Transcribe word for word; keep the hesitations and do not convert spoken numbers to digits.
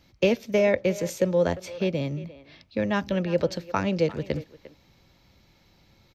If there is a symbol that's hidden, you're not going to be able to find it within